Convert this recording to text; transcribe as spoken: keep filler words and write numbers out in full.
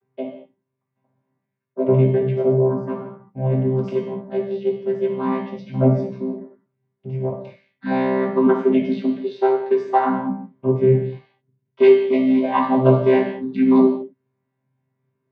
Ok, bah tu vas voir ça. Ouais, non, c'est bon. Vas-y, je vais te poser moi la question. Vas-y, fou. Tu vois. Euh, bon, bah, c'est des questions plus simples que ça. Ok. Quel pays a remporté la Coupe du Monde?